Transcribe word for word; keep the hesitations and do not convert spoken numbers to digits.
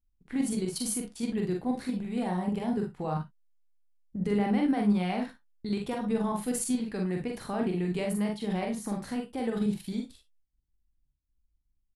plus il est susceptible de contribuer à un gain de poids. De la même manière, les carburants fossiles comme le pétrole et le gaz naturel sont très calorifiques